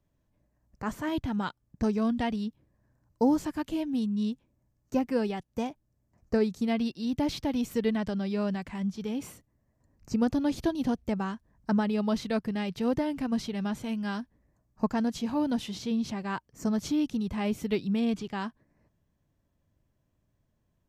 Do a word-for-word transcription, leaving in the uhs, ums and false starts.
ダサい玉と呼んだり、大阪県民にギャグをやってといきなり言い出したりするなどのような感じです。地元の人にとってはあまり面白くない冗談かもしれませんが、他の地方の出身者がその地域に対するイメージが